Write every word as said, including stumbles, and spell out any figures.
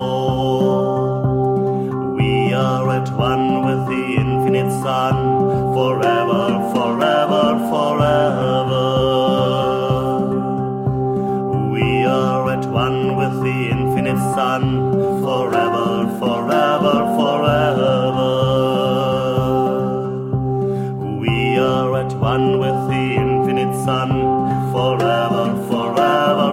We are at one with the infinite sun, forever, forever, forever. We are at one with the infinite sun, forever, forever, forever. We are at one with the infinite sun, forever, forever.